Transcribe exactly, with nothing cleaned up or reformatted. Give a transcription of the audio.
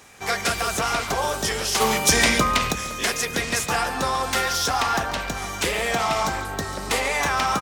Когда-то захочешь уйти, я тебе не стану мешать. Yeah, yeah.